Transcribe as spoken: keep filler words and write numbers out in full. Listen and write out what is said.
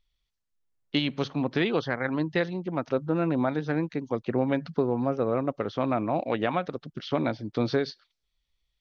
Y pues como te digo, o sea, realmente alguien que maltrata a un animal es alguien que en cualquier momento pues va a maltratar a una persona, ¿no? O ya maltrató personas. Entonces,